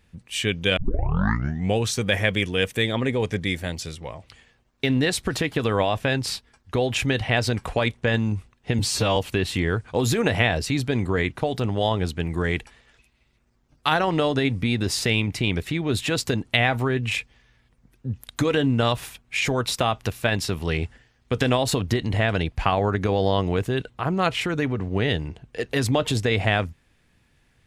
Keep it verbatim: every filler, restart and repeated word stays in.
should uh, most of the heavy lifting. I'm going to go with the defense as well. In this particular offense, Goldschmidt hasn't quite been himself this year. Ozuna has. He's been great. Colton Wong has been great. I don't know they'd be the same team. If he was just an average, good enough shortstop defensively, but then also didn't have any power to go along with it, I'm not sure they would win as much as they have